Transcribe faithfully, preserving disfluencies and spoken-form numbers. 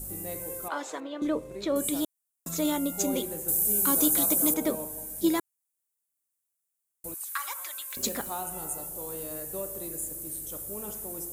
ఆ సమయంలో చోటు ఆశ్రయాన్నిచ్చింది. అదే కృతజ్ఞతతో ఇలా